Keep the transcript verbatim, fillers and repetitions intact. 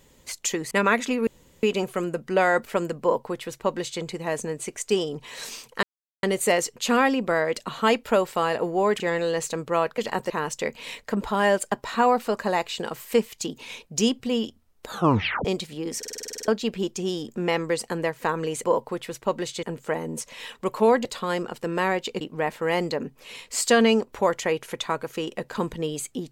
truth. Now, I'm actually re- reading from the blurb from the book, which was published in two thousand sixteen. And And it says, Charlie Bird, a high-profile award journalist and broadcaster, compiles a powerful collection of fifty deeply personal interviews with L G B T members and their families. Book, which was published in Friends, record the time of the marriage referendum. Stunning portrait photography accompanies each